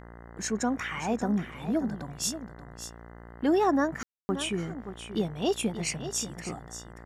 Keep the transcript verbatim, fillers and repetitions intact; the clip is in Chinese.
梳妆台等女人用的东西。刘亚楠看过去也没觉得什么奇特的。